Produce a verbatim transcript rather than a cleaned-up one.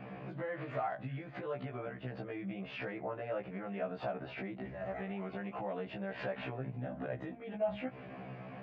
It was very bizarre. Do you feel like you have a better chance of maybe being straight one day, like if you're on the other side of the street? Did that have any, was there any correlation there sexually? No, but I did meet an Australian.